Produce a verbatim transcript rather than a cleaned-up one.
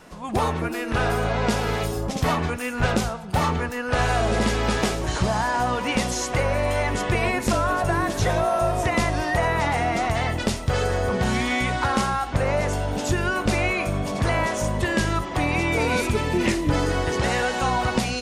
Walking in love, walking in love, walking in love. Cloud it stands before the chosen land. We are blessed to be, blessed to be. There's never gonna be